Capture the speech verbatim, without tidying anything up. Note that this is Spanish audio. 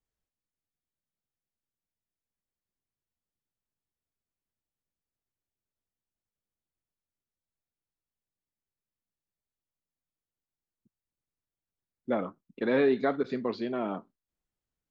Claro, querés dedicarte cien por ciento a,